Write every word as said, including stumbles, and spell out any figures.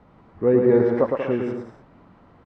radio structures